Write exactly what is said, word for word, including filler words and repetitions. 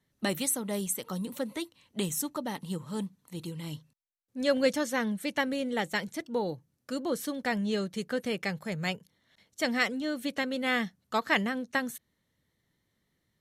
Bài viết sau đây sẽ có những phân tích để giúp các bạn hiểu hơn về điều này. Nhiều người cho rằng vitamin là dạng chất bổ, cứ bổ sung càng nhiều thì cơ thể càng khỏe mạnh. Chẳng hạn như vitamin A có khả năng tăng